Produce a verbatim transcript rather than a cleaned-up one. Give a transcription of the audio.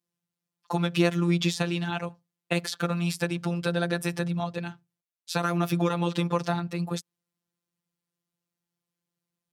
Come Pierluigi Salinaro, ex cronista di punta della Gazzetta di Modena, sarà una figura molto importante in questo